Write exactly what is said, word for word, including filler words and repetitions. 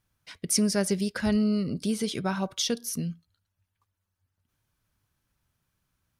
Beziehungsweise wie können die sich überhaupt schützen?